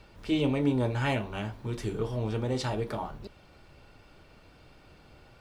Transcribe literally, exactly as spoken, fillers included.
พี่ยังไม่มีเงินให้หรอกนะมือถือก็คงจะไม่ได้ใช้ไปก่อน